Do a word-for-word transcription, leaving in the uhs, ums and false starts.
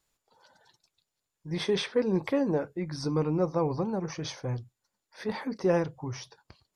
D icacfalen kan i izemren ad awḍen ar ucacfal, fiḥel tiɛiṛkuct.